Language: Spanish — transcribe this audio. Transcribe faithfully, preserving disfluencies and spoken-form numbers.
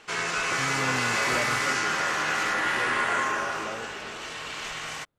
Mm, claro.